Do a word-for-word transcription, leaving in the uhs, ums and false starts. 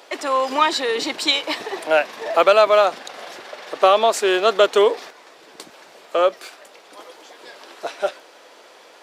Au moins j'ai pied. Ouais. Ah bah là voilà, apparemment c'est notre bateau. Hop.